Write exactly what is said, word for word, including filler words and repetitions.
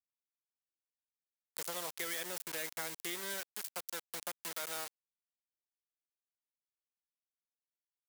Das war dann auch Gary Anderson, der in Quarantäne ist, hatte Kontakt mit einer